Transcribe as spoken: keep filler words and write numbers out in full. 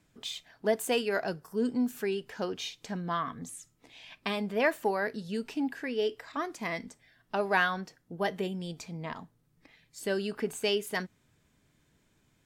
Let's say you're a gluten-free coach to moms, and therefore you can create content around what they need to know. So you could say something